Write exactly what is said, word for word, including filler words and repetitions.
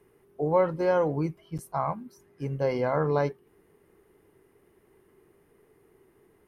over there with his arms in the air like